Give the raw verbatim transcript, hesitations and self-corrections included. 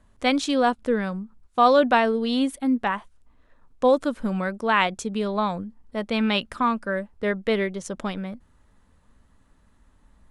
Then she left the room, followed by Louise and Beth, both of whom were glad to be alone, that they might conquer their bitter disappointment.